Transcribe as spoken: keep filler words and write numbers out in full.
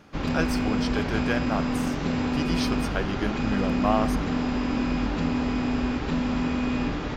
als Wohnstätte der Nats, die die Schutzheilige Myanmars